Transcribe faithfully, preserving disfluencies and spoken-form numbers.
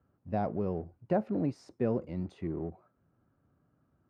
that will definitely spill into